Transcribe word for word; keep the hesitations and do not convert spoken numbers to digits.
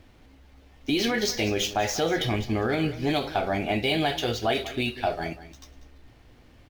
These were distinguished by Silvertone's maroon vinyl covering and Danelectro's light tweed covering.